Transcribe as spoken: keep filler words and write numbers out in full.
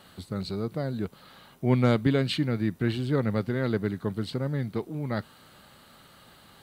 stanza da taglio, un bilancino di precisione materiale per il confezionamento, una